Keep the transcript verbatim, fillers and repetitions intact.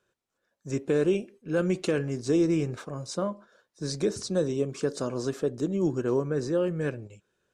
Di Paris, l'Amicale n Yizzayriyen n Fransa tezga tettnadi amek ad terreẓ ifadden i Ugraw Amaziɣ imir-nni.